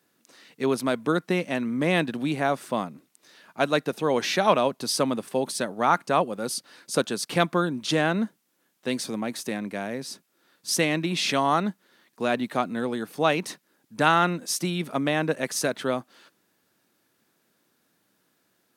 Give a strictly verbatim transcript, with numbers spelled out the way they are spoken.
It was my birthday, and man, did we have fun. I'd like to throw a shout-out to some of the folks that rocked out with us, such as Kemper and Jen. Thanks for the mic stand, guys. Sandy, Sean, glad you caught an earlier flight. Don, Steve, Amanda, et cetera.